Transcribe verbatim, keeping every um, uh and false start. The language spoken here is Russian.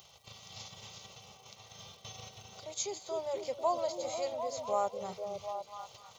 включи сумерки полностью фильм бесплатно